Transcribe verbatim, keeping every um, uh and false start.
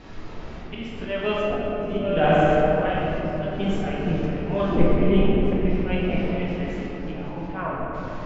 Its travels thin glass while the inside is the most appealing, satisfying experiences in our town.